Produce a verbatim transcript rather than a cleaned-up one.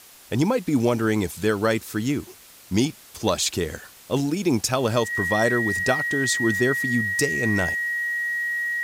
And you might be wondering if they're right for you. Meet PlushCare, a leading telehealth provider with doctors who are there for you day and night.